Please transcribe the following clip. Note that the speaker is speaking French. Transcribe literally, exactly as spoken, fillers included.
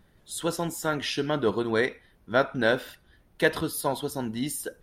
soixante-cinq chemin de Renouet, vingt-neuf, quatre cent soixante-dix